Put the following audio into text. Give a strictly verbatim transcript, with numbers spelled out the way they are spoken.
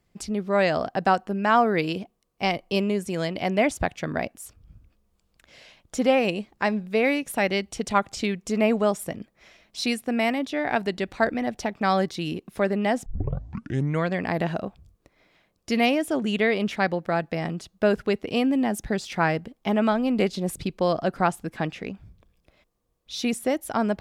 Anthony Royal about the Maori in New Zealand and their spectrum rights. Today, I'm very excited to talk to Danae Wilson. She's the manager of the Department of Technology for the Nez in northern Idaho. Danae is a leader in tribal broadband, both within the Nez Perce tribe and among Indigenous people across the country. She sits on the